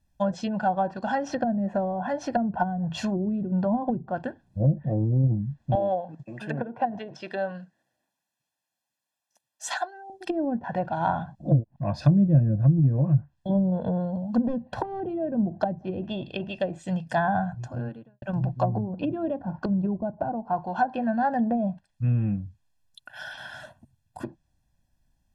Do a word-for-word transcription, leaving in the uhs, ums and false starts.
어 짐 가 가지고 한 시간에서 한 시간 반 주 오 일 운동하고 있거든. 어? 어. 뭐 어. 근데 엄청 그렇게 한 지 지금 삼 개월 다 돼 가. 어. 아 삼 일이 아니라 삼 개월? 어어. 근데 토요일, 일요일은 못 가지. 애기 애기가 있으니까 토요일, 일요일은 못 음. 가고 일요일에 가끔 요가 따로 가고 하기는 하는데 음. 그